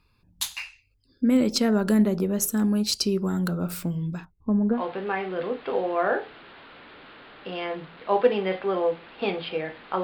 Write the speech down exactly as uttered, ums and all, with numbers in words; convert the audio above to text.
Mmere ki Abaganda gye bassaamu ekitiibwa nga bafumba? Omuga Open my little door and opening this little hinge here.